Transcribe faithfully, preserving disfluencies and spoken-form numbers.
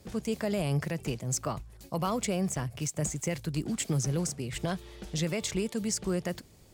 poteka le enkrat tedensko. Oba učenca, ki sta sicer tudi učno zelo uspešna, že več let obiskujeta